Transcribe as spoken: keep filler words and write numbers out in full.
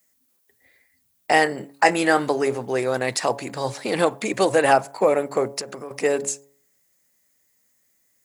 And I mean, unbelievably, when I tell people, you know, people that have quote unquote typical kids,